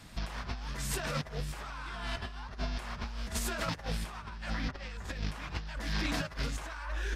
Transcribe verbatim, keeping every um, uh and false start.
Set 'em on fire. Set 'em on fire. Every man's in everything up the side.